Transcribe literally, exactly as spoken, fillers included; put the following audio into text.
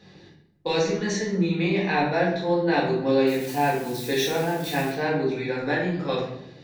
بازی مثل نیمه اول تند نبود، ملایم‌تر بود، فشار هم کمتر بود رو ایران، ولی این کافی بود.